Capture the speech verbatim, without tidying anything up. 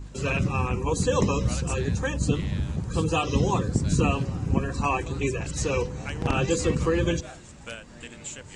That on most sailboats, uh, your transom comes out of the water. So I'm wondering how I can do that. So uh, just some creative.